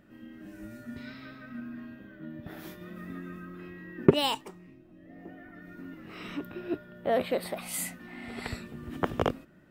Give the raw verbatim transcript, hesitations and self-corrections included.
Bleh. Görüşürüz.